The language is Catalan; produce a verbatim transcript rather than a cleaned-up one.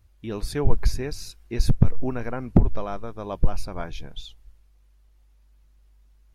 I el seu accés és per una gran portalada de la plaça Bages.